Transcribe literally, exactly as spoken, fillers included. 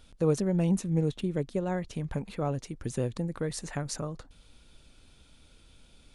There was a remains of military regularity and punctuality preserved in the grocer's household.